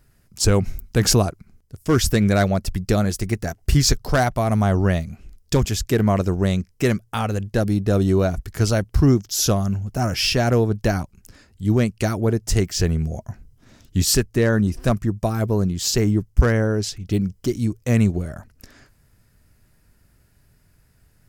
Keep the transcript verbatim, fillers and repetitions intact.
So, thanks a lot. The first thing that I want to be done is to get that piece of crap out of my ring. Don't just get him out of the ring, get him out of the W W F, because I proved, son, without a shadow of a doubt, you ain't got what it takes anymore. You sit there and you thump your Bible and you say your prayers. He didn't get you anywhere.